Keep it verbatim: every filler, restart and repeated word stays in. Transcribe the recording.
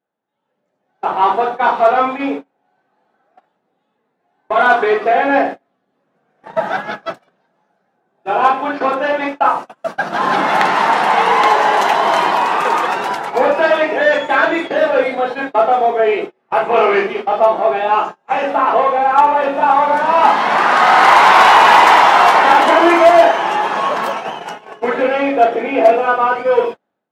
सहाफत का कलम भी बड़ा बेचैन है, जरा कुछ होते लिखता, होते लिखे क्या लिखे, वही मस्जिद खत्म हो गई, अकबर अवैसी खत्म हो गया, ऐसा हो गया वैसा हो गया, कुछ नहीं। दसवीं हैदराबाद में